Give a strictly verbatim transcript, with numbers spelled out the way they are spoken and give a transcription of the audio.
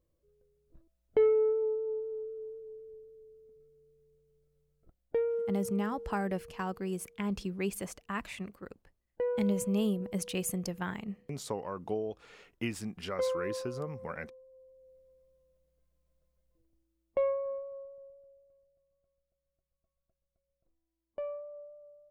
and is now part of Calgary's anti-racist action group, and his name is Jason Devine. And so our goal isn't just racism, we're anti-